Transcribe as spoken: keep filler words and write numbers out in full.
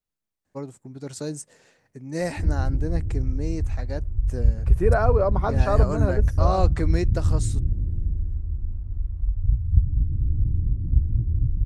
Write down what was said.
برضه في كمبيوتر ساينس، ان احنا عندنا كمية حاجات. آه، كتير قوي، اه محدش يعني عارف اقول منها لك لسه، اه اه. كمية تخصص